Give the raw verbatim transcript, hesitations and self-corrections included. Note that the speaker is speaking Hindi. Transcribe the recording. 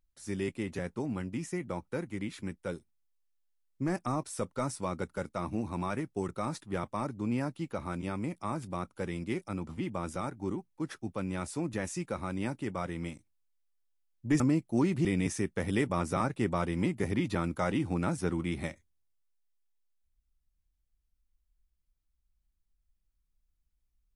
जिले के जैतो मंडी से डॉक्टर गिरीश मित्तल। मैं आप सबका स्वागत करता हूं हमारे पॉडकास्ट व्यापार दुनिया की कहानियां में। आज बात करेंगे अनुभवी बाजार गुरु कुछ उपन्यासों जैसी कहानियां के बारे में। बिजनेस में कोई भी लेने से पहले बाजार के बारे में गहरी जानकारी होना जरूरी है।